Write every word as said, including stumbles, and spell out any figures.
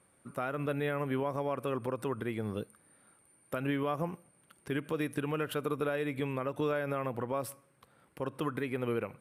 താരം തന്നെയാണ് വിവാഹ വാർത്തകൾ പുറത്തുവിട്ടിരിക്കുന്നത്. തൻ്റെ വിവാഹം തിരുപ്പതി തിരുമല ക്ഷേത്രത്തിലായിരിക്കും നടക്കുക എന്നാണ് പ്രഭാസ് പുറത്തുവിട്ടിരിക്കുന്ന വിവരം.